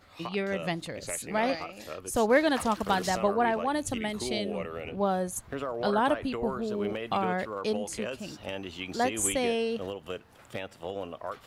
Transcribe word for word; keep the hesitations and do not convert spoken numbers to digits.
you're tub. adventurous, right? right. So we're going to talk about that. But what I wanted to mention cool was a lot of people who are into kink. And as you can Let's see, we say get a little bit fanciful and artful